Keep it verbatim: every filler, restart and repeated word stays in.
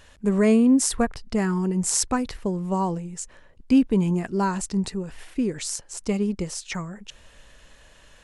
The rain swept down in spiteful volleys, deepening at last into a fierce, steady discharge.